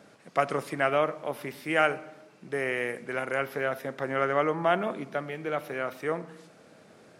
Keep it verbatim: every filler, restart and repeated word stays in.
patrocinador oficial de, de la Real Federación Española de Balonmano y también de la Federación